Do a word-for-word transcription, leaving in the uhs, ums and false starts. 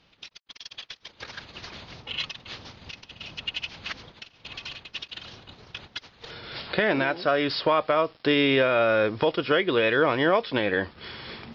Okay, and that's how you swap out the uh, voltage regulator on your alternator.